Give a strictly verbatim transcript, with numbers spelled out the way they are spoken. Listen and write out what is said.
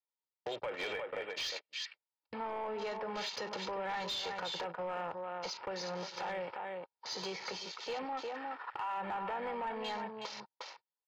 полпобеды практически. Ну, я думаю, что это было раньше, когда была использована старая судейская система, а на данный момент